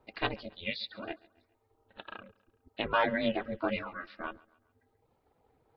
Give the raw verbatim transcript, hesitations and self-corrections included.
I kind of get used to it. Um, in my read, everybody over from